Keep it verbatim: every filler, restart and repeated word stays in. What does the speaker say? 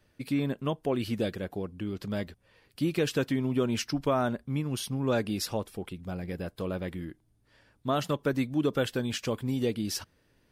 Kén nappali hidegrekord dőlt meg. Kékestetőn ugyanis csupán mínusz nulla egész hat fokig melegedett a levegő. Másnap pedig Budapesten is csak négy egész